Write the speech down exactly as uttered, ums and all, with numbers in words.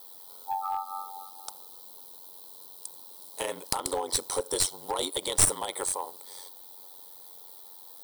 And I'm going to put this right against the microphone.